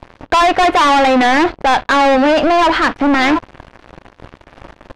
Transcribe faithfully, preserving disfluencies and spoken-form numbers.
ก้อยก้อยจะเอาอะไรนะจะเอาไม่ไม่เอาผักใช่ไหม